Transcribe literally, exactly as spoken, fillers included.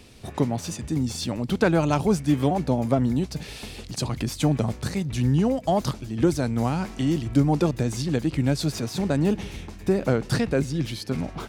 Pour commencer cette émission. Tout à l'heure, la Rose des Vents, dans vingt minutes, il sera question d'un trait d'union entre les Lausannois et les demandeurs d'asile avec une association, Daniel, euh, trait d'asile justement.